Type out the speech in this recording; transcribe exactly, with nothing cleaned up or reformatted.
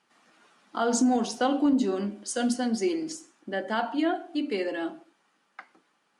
Els murs del conjunt són senzills, de tàpia i pedra.